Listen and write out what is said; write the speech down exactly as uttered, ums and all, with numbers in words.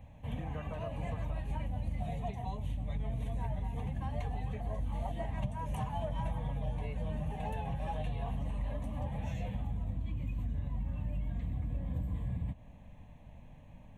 तीन घंटा का दो